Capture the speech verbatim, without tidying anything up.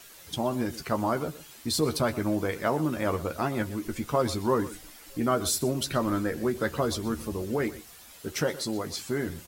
time you have to come over, you're sort of taking all that element out of it, aren't you? If you close the roof, you know the storm's coming in that week, they close the roof for the week, the track's always firm.